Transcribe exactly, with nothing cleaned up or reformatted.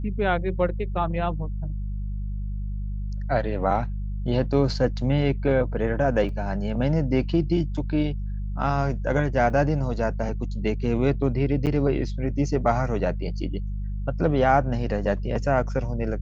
उसी पे आगे बढ़ के कामयाब होता है। अरे वाह, यह तो सच में एक प्रेरणादायी कहानी है। मैंने देखी थी, चूंकि आ, अगर ज्यादा दिन हो जाता है कुछ देखे हुए तो धीरे धीरे वह स्मृति से बाहर हो जाती है चीजें, मतलब याद नहीं रह जाती, ऐसा अक्सर होने लगता है।